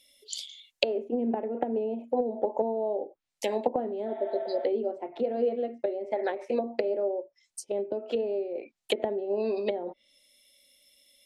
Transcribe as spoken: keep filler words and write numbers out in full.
Eh, sin embargo, también es como un poco, tengo un poco de miedo porque, como te digo, o sea, quiero vivir la experiencia al máximo, pero siento que, que también me da